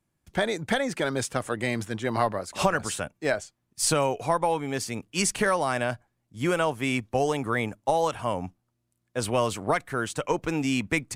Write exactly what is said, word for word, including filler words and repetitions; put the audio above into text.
Penny Penny's going to miss tougher games than Jim Harbaugh's going to miss. one hundred percent. Yes. So Harbaugh will be missing East Carolina, U N L V, Bowling Green, all at home, as well as Rutgers to open the Big